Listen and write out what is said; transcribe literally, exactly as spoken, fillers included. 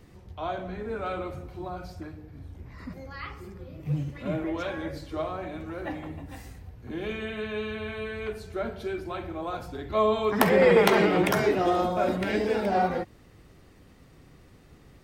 I made it out of plastic. Plastic? And when it's dry and ready, it stretches like an elastic. Oh, gee, I made it out of